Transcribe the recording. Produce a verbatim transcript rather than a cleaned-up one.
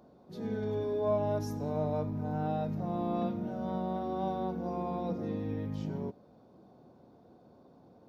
To us the path of knowledge.